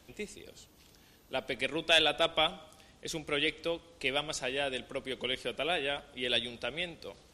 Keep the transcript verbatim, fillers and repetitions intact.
alimenticios. La Pequerruta en la Tapa es un proyecto que va más allá del propio Colegio Atalaya y el Ayuntamiento.